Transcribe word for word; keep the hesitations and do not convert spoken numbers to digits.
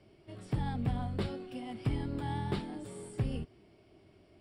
Time I look at him, I